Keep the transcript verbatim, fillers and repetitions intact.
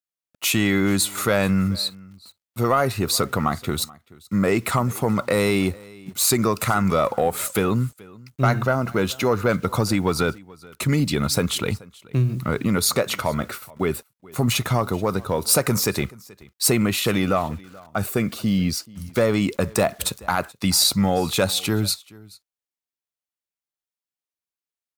cheers, friends. Variety of sitcom actors may come from a single camera or film background, whereas George Wendt, because he was a comedian essentially, mm. uh, you know, sketch comic with from Chicago, what are they called? Second City, same as Shelley Long. I think he's very adept at these small gestures.